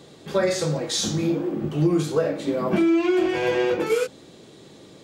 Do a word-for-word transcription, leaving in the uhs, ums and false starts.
play some like sweet blues licks, you know.